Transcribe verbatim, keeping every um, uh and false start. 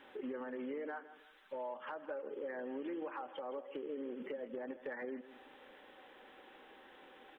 yamaniyiina oo hadda weli waxa sababtay in inta ajaanib tahay